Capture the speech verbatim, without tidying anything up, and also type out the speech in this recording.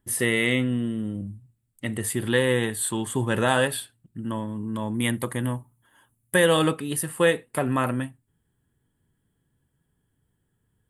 Sé en, en decirle su- sus verdades, no, no miento que no, pero lo que hice fue calmarme.